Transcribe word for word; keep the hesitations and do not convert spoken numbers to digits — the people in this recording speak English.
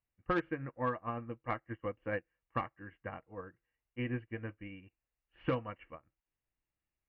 person or on the Proctor's website, proctors dot org. It is going to be so much fun.